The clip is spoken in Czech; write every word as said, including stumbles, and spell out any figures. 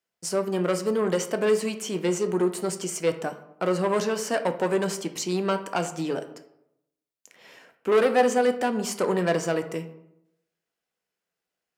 Zo v něm rozvinul destabilizující vizi budoucnosti světa a rozhovořil se o povinnosti přijímat a sdílet. Pluriverzalita místo univerzality.